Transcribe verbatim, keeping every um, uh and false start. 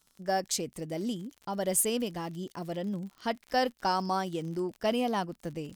ಗ ಕ್ಷೇತ್ರದಲ್ಲಿ ಅವರ ಸೇವೆಗಾಗಿ ಅವರನ್ನು ಹಟ್ಕರ್ ಕಾ ಮಾ ಎಂದು ಕರೆಯಲಾಗುತ್ತದೆ.